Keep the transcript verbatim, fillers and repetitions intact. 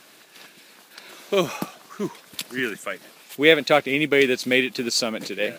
Oh, whew, really fighting. We haven't talked to anybody that's made it to the summit today.